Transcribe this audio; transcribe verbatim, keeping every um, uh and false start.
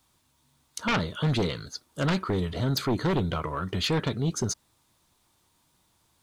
Hi, I'm James, and I created hands free coding dot org to share techniques and